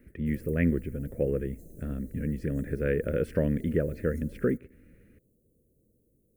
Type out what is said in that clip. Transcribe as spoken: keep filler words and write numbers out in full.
to use the language of inequality. Um, you know, New Zealand has a, a strong egalitarian streak.